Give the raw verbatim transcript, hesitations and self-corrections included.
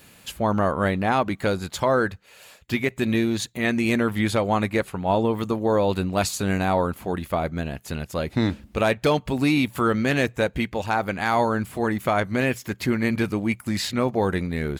format right now because it's hard to get the news and the interviews I want to get from all over the world in less than an hour and forty-five minutes. And it's like, hmm. but I don't believe for a minute that people have an hour and forty-five minutes to tune into the weekly snowboarding news.